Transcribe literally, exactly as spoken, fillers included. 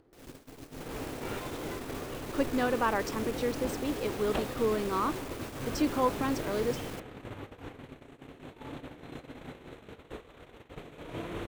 Quick note about our temperatures this week. It will be cooling off. The two cold fronts early this